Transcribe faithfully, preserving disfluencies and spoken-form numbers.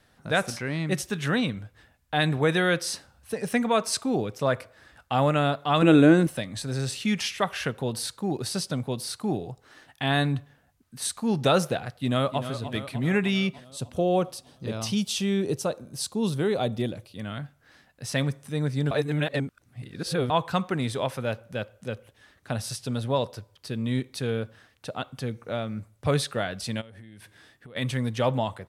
That's, That's the dream. It's the dream. And whether it's, th- think about school. It's like, I want to I want to learn things. So there's this huge structure called school, a system called school. And school does that, you know, you offers know, a big know, community, know, know, support, yeah. they teach you. It's like, school's very idyllic, you know. Same with thing with university. So our companies offer that that that kind of system as well to to new to to to um, postgrads, you know, who've who are entering the job market.